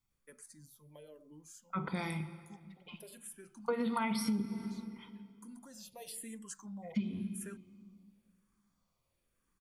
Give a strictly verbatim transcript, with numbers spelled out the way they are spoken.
É preciso maior luxo. Ok. Como, estás a perceber? Como, coisas mais simples. Como coisas mais simples, como, sei lá,